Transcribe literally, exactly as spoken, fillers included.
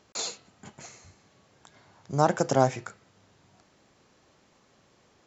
наркотрафик